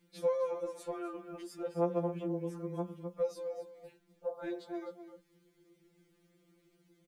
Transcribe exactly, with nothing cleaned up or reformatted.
Ich war das voll und das Wetter habe ich immer was gemacht. Also, am einen Tag